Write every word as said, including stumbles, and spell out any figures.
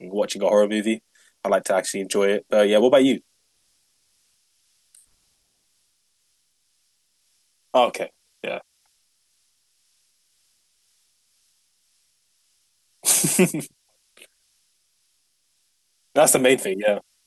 watching a horror movie. I like to actually enjoy it. But yeah, what about you? Oh, okay, yeah. That's the main thing. Yeah,